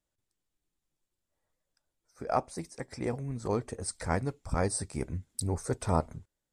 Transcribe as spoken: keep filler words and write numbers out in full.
Für Absichtserklärungen sollte es keine Preise geben, nur für Taten.